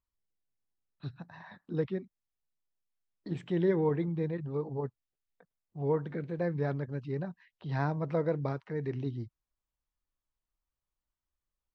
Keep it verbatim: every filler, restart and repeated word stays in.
लेकिन इसके लिए वोटिंग देने वो, वोट वोट करते टाइम ध्यान रखना चाहिए ना कि हाँ, मतलब अगर बात करें दिल्ली की,